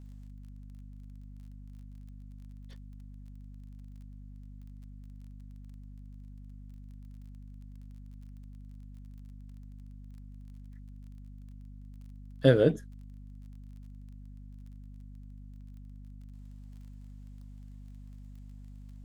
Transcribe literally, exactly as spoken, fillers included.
Evet.